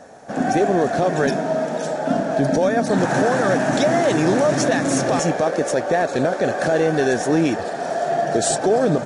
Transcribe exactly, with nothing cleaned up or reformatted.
He's able to recover it. Duboya from the corner again. He loves that spot. Buckets like that, they're not going to cut into this lead. They're scoring the